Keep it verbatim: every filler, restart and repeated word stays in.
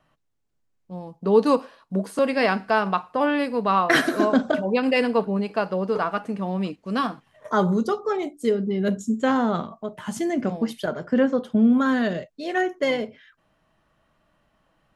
어, 너도 목소리가 약간 막 떨리고 막 어, 격양되는 거 보니까 너도 나 같은 경험이 있구나. 아, 무조건 있지, 언니. 나 진짜 어, 다시는 겪고 어, 싶지 않아. 그래서 정말 일할 어, 때